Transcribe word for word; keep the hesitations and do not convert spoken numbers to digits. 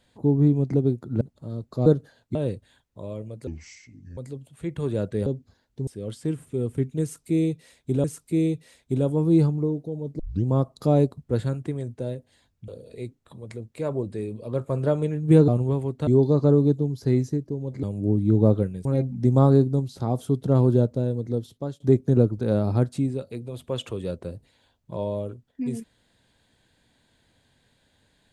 को भी मतलब एक कर है और मतलब मतलब फिट हो जाते हैं मतलब तुमसे। और सिर्फ फिटनेस के अलावा के अलावा भी हम लोगों को मतलब दिमाग का एक प्रशांति मिलता है। अ, एक मतलब क्या बोलते हैं, अगर पंद्रह मिनट भी अगर अनुभव होता योगा करोगे तुम सही से तो मतलब वो योगा करने से तुम्हारा दिमाग एकदम साफ सुथरा हो जाता है, मतलब स्पष्ट देखने लगता है, हर चीज एकदम स्पष्ट हो जाता है। और इस